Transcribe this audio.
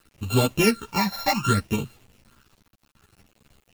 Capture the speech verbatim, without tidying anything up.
That is a subjective.